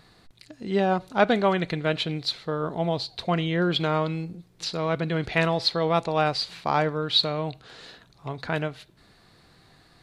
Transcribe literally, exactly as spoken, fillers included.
Yeah, I've been going to conventions for almost twenty years now, and so I've been doing panels for about the last five or so. I'm kind of